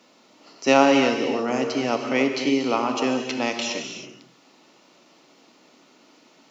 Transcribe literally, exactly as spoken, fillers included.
There is already a pretty large collection.